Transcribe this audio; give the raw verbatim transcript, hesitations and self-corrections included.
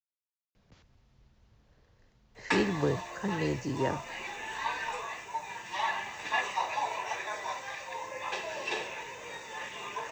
фильмы комедия